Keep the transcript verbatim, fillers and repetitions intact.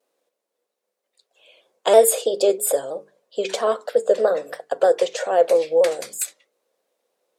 As he did so, he talked with the monk about the tribal wars.